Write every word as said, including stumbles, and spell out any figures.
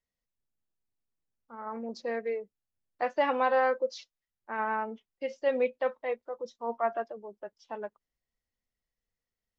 हाँ मुझे भी ऐसे हमारा कुछ आ, फिर से मीटअप टाइप का कुछ हो पाता तो बहुत अच्छा लगता।